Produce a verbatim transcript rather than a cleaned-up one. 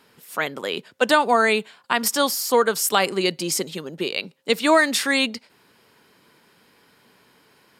friendly. But don't worry, I'm still sort of slightly a decent human being. If you're intrigued,